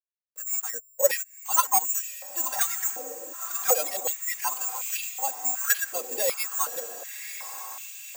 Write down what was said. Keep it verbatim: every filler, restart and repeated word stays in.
The main tiger, or mammoth, another problem with Mauritius is what the hell he's doing. The dodo, the end goal is to be a talisman for Mauritius, but the Mauritius of today is a lot different.